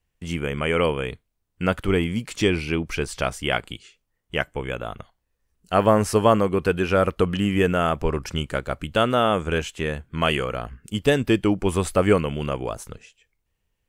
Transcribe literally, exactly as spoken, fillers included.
dziwej majorowej, na której Wikcie żył przez czas jakiś, jak powiadano. Awansowano go tedy żartobliwie na porucznika kapitana, wreszcie majora i ten tytuł pozostawiono mu na własność.